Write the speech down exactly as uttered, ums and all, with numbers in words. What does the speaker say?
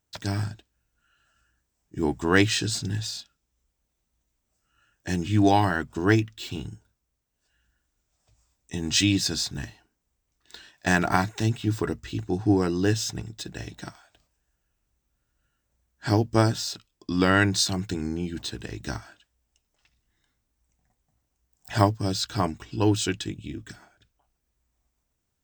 God, your graciousness, and you are a great King. In Jesus' name. And I thank you for the people who are listening today, God. Help us learn something new today, God. Help us come closer to you, God.